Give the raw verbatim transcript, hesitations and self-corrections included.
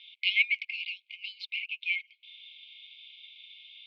Diamond got out the nose bag again.